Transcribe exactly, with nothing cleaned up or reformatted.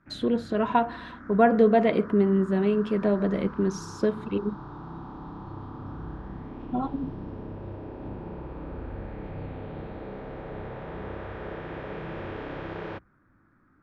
الصورة الصراحة. وبرضه بدأت من زمان كده وبدأت من الصفر يعني. اه.